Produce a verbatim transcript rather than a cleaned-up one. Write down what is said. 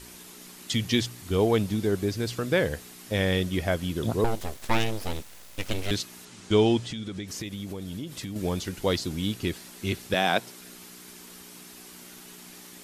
to just go and do their business from there. And you have either roads or trains, and you can just go to the big city when you need to, once or twice a week, if if that.